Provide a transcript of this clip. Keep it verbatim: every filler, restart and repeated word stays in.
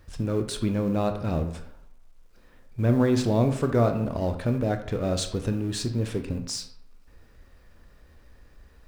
with notes we know not of. Memories long forgotten all come back to us with a new significance.